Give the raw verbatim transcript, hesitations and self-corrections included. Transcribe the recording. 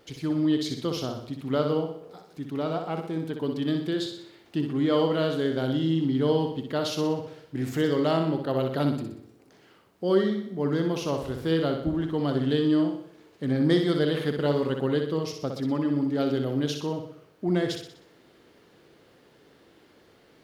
exposición muy exitosa titulado, titulada Arte entre continentes, que incluía obras de Dalí, Miró, Picasso, Wilfredo Lam o Cavalcanti. Hoy volvemos a ofrecer al público madrileño, en el medio del eje Prado Recoletos, Patrimonio Mundial de la UNESCO, una exposición